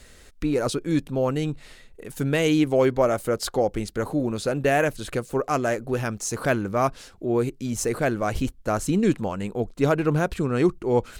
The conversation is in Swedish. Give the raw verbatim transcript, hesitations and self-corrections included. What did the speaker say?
spel, alltså utmaning för mig var ju bara för att skapa inspiration, och sen därefter så får alla gå hem till sig själva och i sig själva hitta sin utmaning, och det hade de här personerna gjort, och